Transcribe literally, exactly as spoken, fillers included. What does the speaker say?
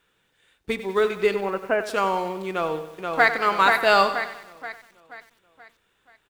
People really didn't want to touch on, you know, you know cracking on myself. Crack, crack, crack, crack, crack, crack.